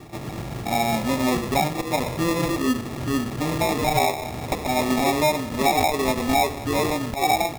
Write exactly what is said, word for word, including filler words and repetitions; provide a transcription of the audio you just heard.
Uh, when we're done with my food, there's, there's two more dogs. Uh, we want to let them dry. They have a nice children dog.